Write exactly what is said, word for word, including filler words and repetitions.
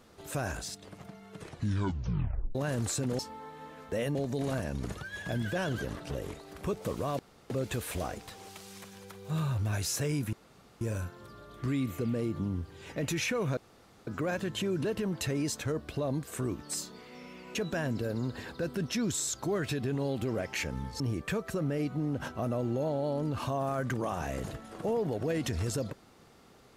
fast. He had lance in all, then all the land, and valiantly put the robber to flight. Ah, oh, my savior, breathed the maiden, and to show her gratitude, let him taste her plum fruits. Abandon that the juice squirted in all directions. He took the maiden on a long, hard ride, all the way to his abode.